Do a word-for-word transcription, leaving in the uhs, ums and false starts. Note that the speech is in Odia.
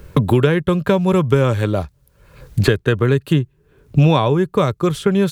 ଗୁଡ଼ାଏ ଟଙ୍କା ମୋର ବ୍ୟୟ ହେଲା, ଯେତେବେଳେ କି ମୁଁ ଆଉ ଏକ ଆକର୍ଷଣୀୟ